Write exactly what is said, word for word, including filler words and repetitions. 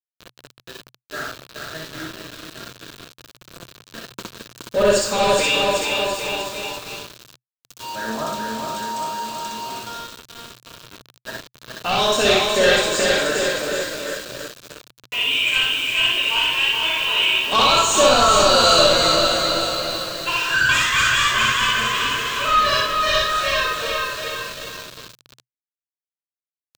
What is coffee? I'll take first. Awesome!